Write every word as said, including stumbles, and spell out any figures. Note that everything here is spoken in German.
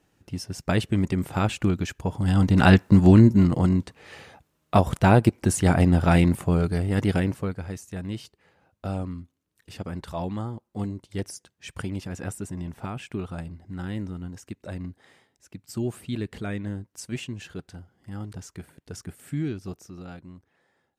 dieses Beispiel mit dem Fahrstuhl gesprochen, ja, und den alten Wunden, und auch da gibt es ja eine Reihenfolge. Ja, die Reihenfolge heißt ja nicht, ähm, ich habe ein Trauma und jetzt springe ich als erstes in den Fahrstuhl rein. Nein, sondern es gibt einen, es gibt so viele kleine Zwischenschritte, ja, und das, das Gefühl sozusagen